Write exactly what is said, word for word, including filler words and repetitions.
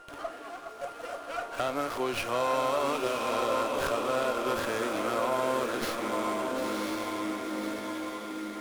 همه خوشحالن خبر به خیمه ها رسید.